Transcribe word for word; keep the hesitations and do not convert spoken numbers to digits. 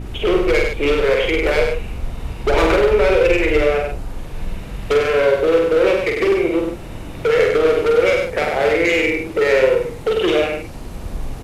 sida raashinkaas waxaan kaloo mahadcelinayaa dowlad goboleedka galmudug dowlad goboleedka ayay